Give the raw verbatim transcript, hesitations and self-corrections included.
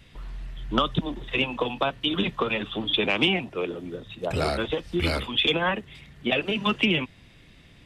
no tienen que ser incompatibles con el funcionamiento de la universidad. Claro, la universidad tiene claro. que funcionar y al mismo tiempo